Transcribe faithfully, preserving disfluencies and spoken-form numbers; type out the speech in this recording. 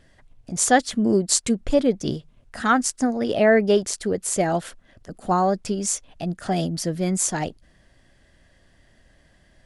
In such moods, stupidity constantly arrogates to itself the qualities and claims of insight.